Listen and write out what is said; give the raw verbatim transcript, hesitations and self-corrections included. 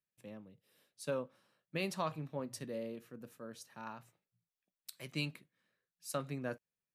family. So main talking point today for the first half, I think something that's